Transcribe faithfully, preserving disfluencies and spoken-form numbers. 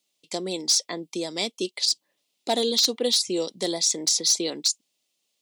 medicaments antiemètics per a la supressió de les sensacions.